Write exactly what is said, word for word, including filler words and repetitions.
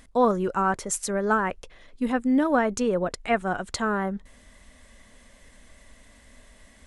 All you artists are alike. You have no idea whatever of time.